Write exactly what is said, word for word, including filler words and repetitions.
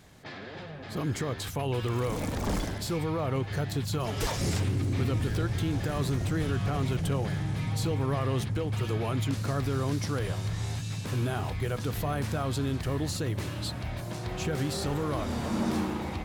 Some trucks follow the road. Silverado cuts its own. With up to thirteen thousand three hundred pounds of towing, Silverado's built for the ones who carve their own trail. And now get up to five thousand dollars in total savings. Chevy Silverado.